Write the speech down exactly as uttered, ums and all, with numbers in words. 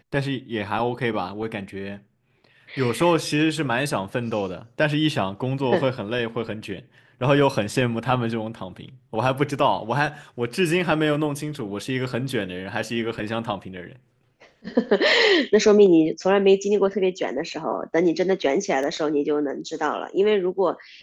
但是也还 OK 吧。我感觉有时候其实是蛮想奋斗的，但是一想工作会很累，会很卷，然后又很羡慕他们这种躺平。我还不知道，我还我至今还没有弄清楚，我是一个很卷的人，还是一个很想躺平的人。那说明你从来没经历过特别卷的时候，等你真的卷起来的时候，你就能知道了。因为如果